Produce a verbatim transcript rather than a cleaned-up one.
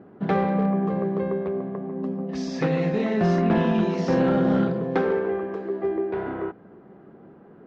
Se desliza.